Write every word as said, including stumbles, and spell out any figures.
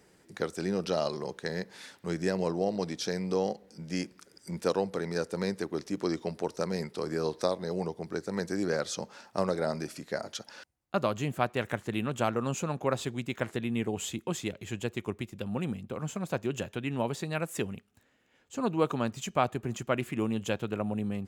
Il cartellino giallo che noi diamo all'uomo dicendo di interrompere immediatamente quel tipo di comportamento e di adottarne uno completamente diverso ha una grande efficacia. Ad oggi infatti al cartellino giallo non sono ancora seguiti i cartellini rossi, ossia i soggetti colpiti da ammonimento non sono stati oggetto di nuove segnalazioni. Sono due, come anticipato, i principali filoni oggetto dell'ammonimento.